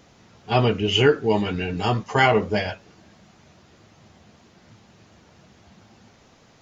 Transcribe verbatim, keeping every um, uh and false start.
I'm a dessert woman and I'm proud of that.